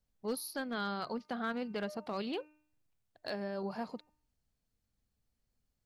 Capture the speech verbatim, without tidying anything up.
بص انا قلت هعمل دراسات عليا. أه وهاخد